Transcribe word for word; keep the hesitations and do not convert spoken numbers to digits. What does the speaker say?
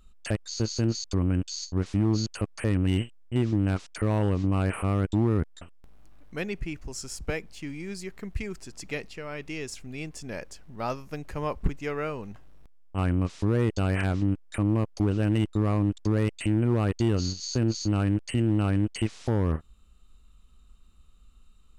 Texas Instruments refused to pay me, even after all of my hard work. Many people suspect you use your computer to get your ideas from the internet, rather than come up with your own. I'm afraid I haven't come up with any groundbreaking new ideas since nineteen ninety-four.